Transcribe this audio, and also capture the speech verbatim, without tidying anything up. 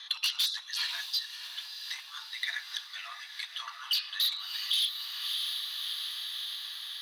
Tots els temes de l'Àngel, tema de caràcter melòdic que torna sobre si mateix.